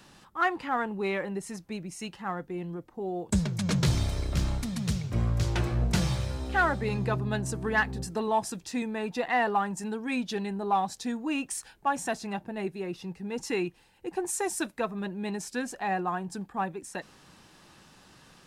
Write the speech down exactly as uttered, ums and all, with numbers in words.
I'm Karen Weir and this is B B C Caribbean Report. Caribbean governments have reacted to the loss of two major airlines in the region in the last two weeks by setting up an aviation committee. It consists of government ministers, airlines and private sector